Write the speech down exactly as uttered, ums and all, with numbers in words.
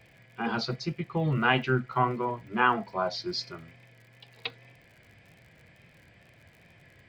and has a typical Niger-Congo noun class system.